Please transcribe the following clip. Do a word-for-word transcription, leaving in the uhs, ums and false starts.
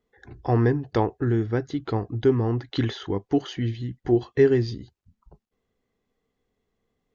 En même temps, le Vatican demande qu'il soit poursuivi pour hérésie.